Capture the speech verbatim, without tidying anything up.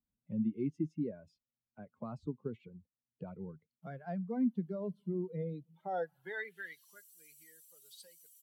and the A C C S at classical christian dot org. All right, I'm going to go through a part very, very quickly here for the sake of